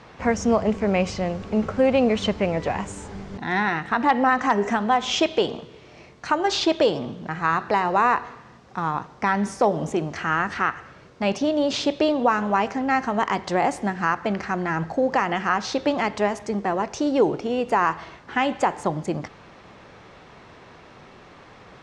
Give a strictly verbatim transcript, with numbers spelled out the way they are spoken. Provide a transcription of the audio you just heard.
personal information including your shipping address อ่าคำถัดมาค่ะคือคำว่า shipping คำว่า shipping นะคะแปลว่าการส่งสินค้าค่ะในที่นี้ shipping วางไว้ข้างหน้าคำว่า address นะคะเป็นคำนามคู่กันนะคะ shipping address จึงแปลว่าที่อยู่ที่จะให้จัดส่งสินค้า